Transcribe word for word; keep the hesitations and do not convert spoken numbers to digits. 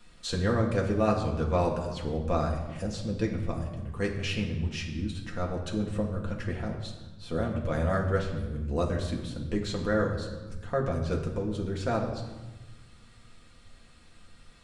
Senora Gavilazzo de Valdez rolled by, handsome and dignified, in a great machine in which she used to travel to and from her country house, surrounded by an armed retinue in leather suits and big sombreros, with carbines at the bows of their saddles.